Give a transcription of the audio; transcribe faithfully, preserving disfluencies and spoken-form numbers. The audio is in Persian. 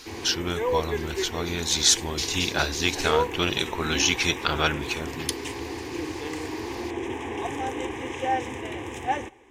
چوب پارامترهای زیست‌محیطی از یک تمدن اکولوژیک عمل می‌کردیم.